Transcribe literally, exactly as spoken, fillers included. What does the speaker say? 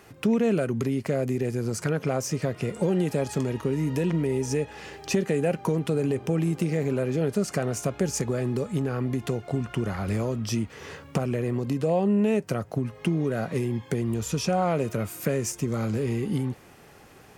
La rubrica di Rete Toscana Classica che ogni terzo mercoledì del mese cerca di dar conto delle politiche che la regione toscana sta perseguendo in ambito culturale. Oggi parleremo di donne, tra cultura e impegno sociale, tra festival e in